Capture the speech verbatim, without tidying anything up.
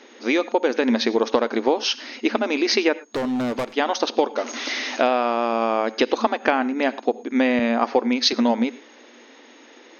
δύο εκπομπές, δεν είμαι σίγουρος τώρα ακριβώς, είχαμε μιλήσει για τον Βαρδιάνο στα Σπόρκα. Uh, και το είχαμε κάνει με, με αφορμή, συγγνώμη,